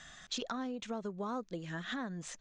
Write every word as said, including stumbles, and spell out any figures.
She eyed rather wildly her hands,